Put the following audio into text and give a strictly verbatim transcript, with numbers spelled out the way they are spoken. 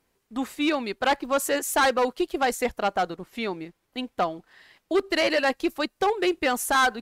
do filme para que você saiba o que, que vai ser tratado no filme? Então, o trailer aqui foi tão bem pensado